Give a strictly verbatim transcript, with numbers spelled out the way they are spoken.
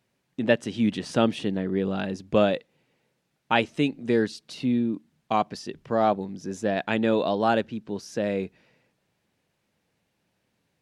that's a huge assumption, I realize, but I think there's two opposite problems. Is that I know a lot of people say